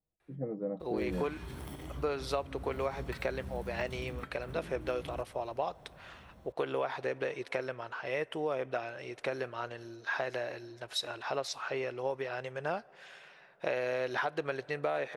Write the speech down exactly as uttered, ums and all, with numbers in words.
مفيش همزة نفسية. وكل بالظبط كل واحد بيتكلم هو بيعاني ايه من الكلام ده، فيبداوا يتعرفوا على بعض، وكل واحد هيبدا يتكلم عن حياته، هيبدا يتكلم عن الحاله النفسيه الحاله الصحيه اللي هو بيعاني منها، أه لحد ما الاتنين بقى